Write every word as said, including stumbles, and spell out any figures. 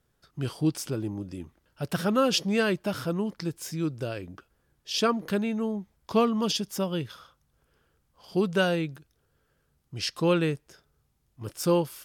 מחוץ ללימודים. התחנה השנייה הייתה חנות לציוד דייג. שם קנינו כל מה שצריך. חוט דייג, משקולת, מצוף,